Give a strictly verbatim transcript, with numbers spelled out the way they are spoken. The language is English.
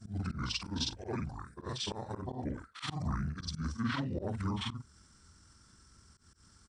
Looking as good as a putting green, but that's not hyperbole. True green is the official lawn care tree.